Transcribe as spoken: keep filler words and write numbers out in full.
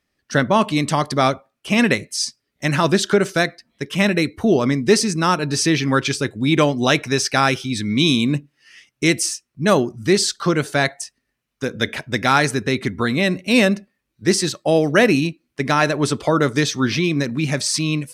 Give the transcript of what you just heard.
Trent Baalke talked about candidates and how this could affect the candidate pool. I mean, this is not a decision where it's just like, we don't like this guy, he's mean. It's no, this could affect the, the, the guys that they could bring in. And this is already the guy that was a part of this regime that we have seen